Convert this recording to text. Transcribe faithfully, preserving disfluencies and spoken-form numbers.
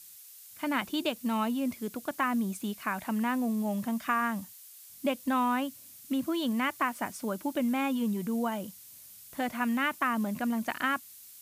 ขณะที่เด็กน้อยยืนถือตุ๊กตาหมีสีขาวทำหน้างงๆข้างๆเด็กน้อยมีผู้หญิงหน้าตาสะสวยผู้เป็นแม่ยืนอยู่ด้วยเธอทำหน้าตาเหมือนกำลังจะอ้า